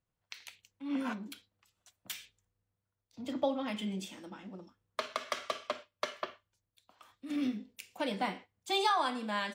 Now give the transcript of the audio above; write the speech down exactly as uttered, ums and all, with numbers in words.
嗯，你这个包装还值点钱的吧？哎我的妈！嗯，快点带，真要啊你们！